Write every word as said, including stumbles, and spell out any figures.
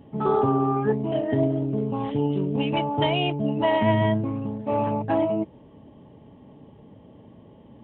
Do we be safe, man?